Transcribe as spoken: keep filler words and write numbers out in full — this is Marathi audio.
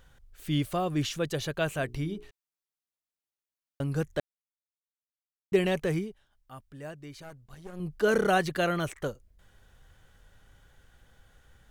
फिफा विश्वचषकासाठी संघ तयार देण्यातही आपल्या देशात भयंकर राजकारण असतं.